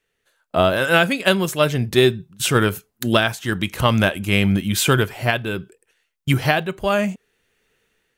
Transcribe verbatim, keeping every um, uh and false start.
Uh, and, and I think Endless Legend did sort of last year become that game that you sort of had to, you had to play.